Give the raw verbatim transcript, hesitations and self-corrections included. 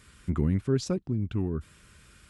going for a cycling tour.